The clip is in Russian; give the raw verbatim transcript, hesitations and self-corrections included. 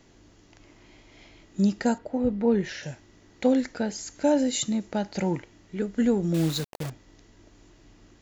никакой больше только сказочный патруль люблю музыку